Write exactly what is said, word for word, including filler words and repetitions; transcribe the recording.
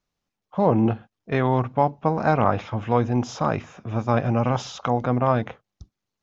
Hwn yw'r bobl eraill o flwyddyn saith fyddai yn yr ysgol Gymraeg.